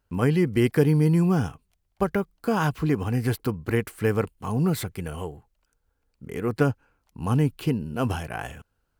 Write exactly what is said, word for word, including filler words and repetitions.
मैले बेकरी मेन्युमा पटक्क आफूले भनेजस्तो ब्रेड फ्लेभर पाउन सकिनँ हौ। मेरो त मनै खिन्न भएर आयो।